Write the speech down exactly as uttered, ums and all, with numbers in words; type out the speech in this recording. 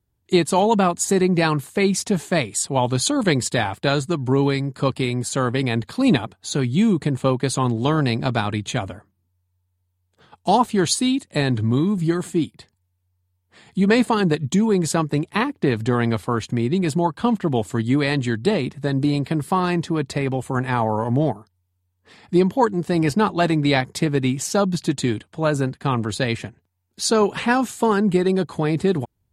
It's all about sitting down face to face while the serving staff does the brewing, cooking, serving, and cleanup so you can focus on learning about each other. Off your seat and move your feet. You may find that doing something active during a first meeting is more comfortable for you and your date than being confined to a table for an hour or more. The important thing is not letting the activity substitute pleasant conversation. So have fun getting acquainted